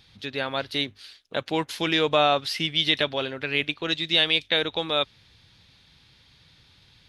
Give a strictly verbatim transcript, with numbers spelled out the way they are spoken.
যদি আমার যেই পোর্টফোলিও বা সিভি যেটা বলেন ওটা রেডি করে যদি আমি একটা এরকম